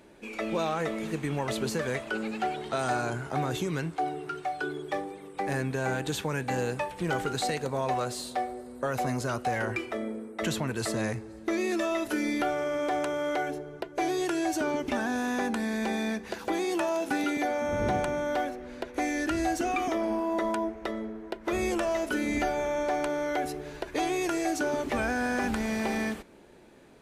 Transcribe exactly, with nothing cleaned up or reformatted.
Well, I could be more specific. Uh, I'm a human. And I uh, just wanted to, you know, for the sake of all of us Earthlings out there, just wanted to say, we love the Earth, it is our planet. We love the Earth, it is our home. We love the Earth, it is our planet.